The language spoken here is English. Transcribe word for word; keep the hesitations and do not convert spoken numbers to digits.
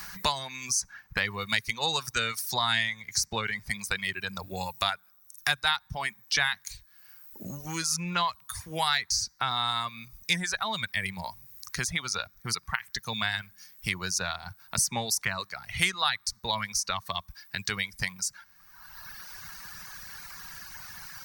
bombs. They were making all of the flying, exploding things they needed in the war. But at that point, Jack was not quite um, in his element anymore, because he was a he was a practical man. He was a, a small-scale guy. He liked blowing stuff up and doing things